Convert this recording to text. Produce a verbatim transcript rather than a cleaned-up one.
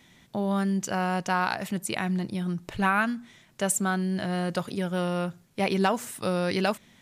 Und äh, da eröffnet sie einem dann ihren Plan, dass man äh, doch ihre, ja, ihr Lauf, äh, ihr Lauf